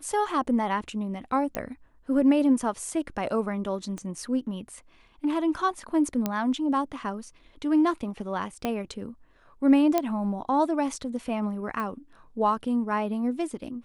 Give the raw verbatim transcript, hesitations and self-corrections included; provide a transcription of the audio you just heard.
It so happened that afternoon that Arthur, who had made himself sick by overindulgence in sweetmeats, and had in consequence been lounging about the house, doing nothing for the last day or two, remained at home while all the rest of the family were out, walking, riding, or visiting.